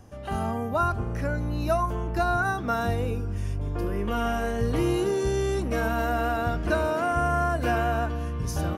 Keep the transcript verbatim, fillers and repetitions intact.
Hawak ang iyong kamay, ito'y maligaya.